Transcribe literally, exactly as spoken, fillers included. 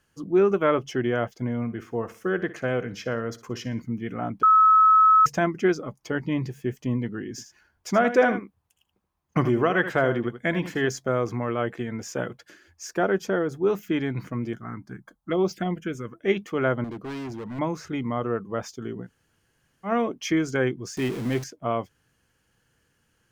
will develop through the afternoon before further cloud and showers push in from the Atlantic. Temperatures of thirteen to fifteen degrees. Tonight then will be rather cloudy with any clear spells more likely in the south. Scattered showers will feed in from the Atlantic. Lowest temperatures of eight to eleven degrees with mostly moderate westerly wind. Tomorrow, Tuesday, we'll see a mix of